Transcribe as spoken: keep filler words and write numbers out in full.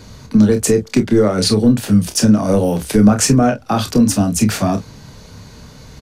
Rezeptgebühr, also rund fünfzehn Euro für maximal achtundzwanzig Fahrten.